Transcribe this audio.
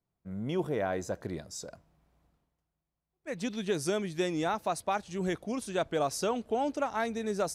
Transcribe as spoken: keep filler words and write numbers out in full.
mil reais a criança. O pedido de exame de D N A faz parte de um recurso de apelação contra a indenização